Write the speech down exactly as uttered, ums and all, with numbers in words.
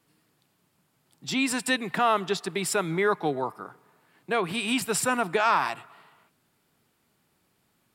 Jesus didn't come just to be some miracle worker. No, he, he's the Son of God.